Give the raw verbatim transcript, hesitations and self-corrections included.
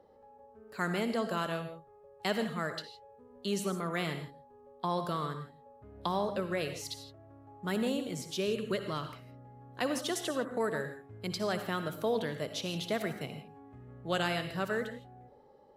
Carmen Delgado, Evan Hart, Isla Moran, all gone, all erased. My name is Jade Whitlock. I was just a reporter until I found the folder that changed everything. What I uncovered?